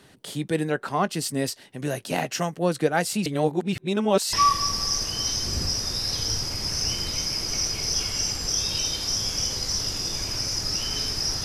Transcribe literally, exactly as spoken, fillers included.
keep it in their consciousness and be like, yeah, Trump was good. I see, you know, go be minimos.